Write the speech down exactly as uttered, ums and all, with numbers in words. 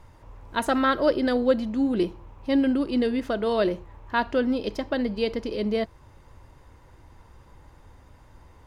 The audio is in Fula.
asaman o ina wodi duule hendu ndu ina wifa doole ha tolni e capanɗe jeetati e nder